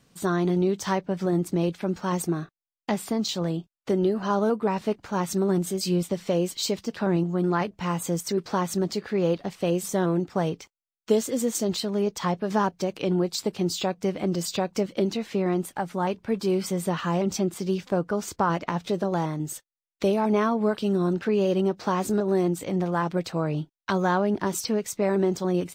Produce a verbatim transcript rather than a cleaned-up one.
Design a new type of lens made from plasma. Essentially, the new holographic plasma lenses use the phase shift occurring when light passes through plasma to create a phase zone plate. This is essentially a type of optic in which the constructive and destructive interference of light produces a high-intensity focal spot after the lens. They are now working on creating a plasma lens in the laboratory, allowing us to experimentally examine